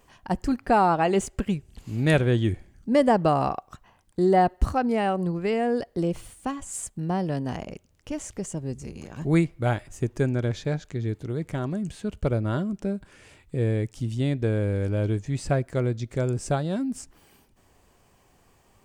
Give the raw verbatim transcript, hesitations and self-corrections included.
à tout le corps, à l'esprit. Merveilleux. Mais d'abord, la première nouvelle, les faces malhonnêtes. Qu'est-ce que ça veut dire? Oui, bien, c'est une recherche que j'ai trouvée quand même surprenante euh, qui vient de la revue Psychological Science.